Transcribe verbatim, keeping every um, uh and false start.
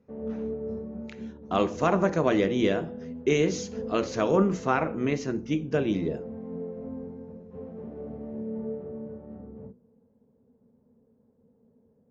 El far de cavalleria és el segon far més antic de l'illa.